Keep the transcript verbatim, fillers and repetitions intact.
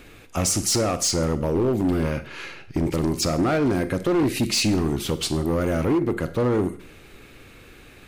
ассоциация рыболовная, интернациональная, которая фиксирует, собственно говоря, рыбы, которые